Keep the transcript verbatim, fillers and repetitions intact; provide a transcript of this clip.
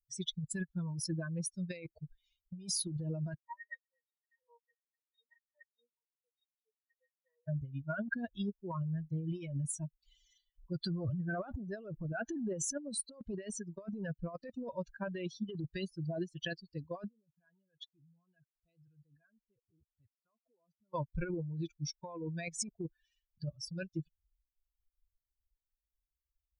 klasičkim crkvama u sedamnaestom veku. Misu de la Battaglia de Vivanka i Juana de Lienesa. Gotovo neverovatno deluje podatak da je samo sto pedeset godina proteklo od kada je hiljadu petsto dvadeset četvrte. godine franjevački monah Pedro de Gante u Tezoku osnovao prvu muzičku školu u Meksiku. Do smrti